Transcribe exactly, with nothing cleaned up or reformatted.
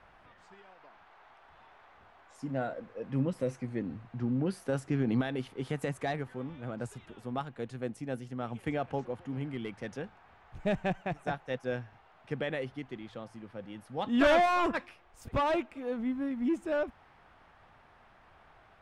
Cena, du musst das gewinnen. Du musst das gewinnen. Ich meine, ich, ich hätte es jetzt geil gefunden, wenn man das so machen könnte, wenn Cena sich mal einen Fingerpoke auf Doom hingelegt hätte. gesagt hätte, Cabana, ich gebe dir die Chance, die du verdienst. What the fuck? Spike, wie, wie, wie hieß der?